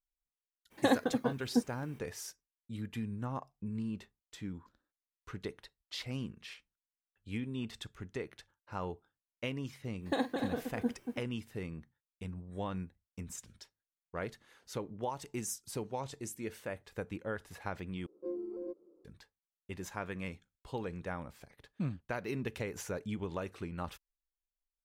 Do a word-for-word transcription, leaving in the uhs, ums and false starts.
is that to understand this, you do not need to predict change. You need to predict how anything can affect anything in one instant, right? So what is so what is the effect that the Earth is having you? It is having a pulling down effect. Hmm. That indicates that you will likely not